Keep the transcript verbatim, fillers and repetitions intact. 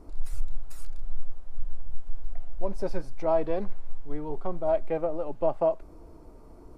Once this is dried in, we will come back, give it a little buff up,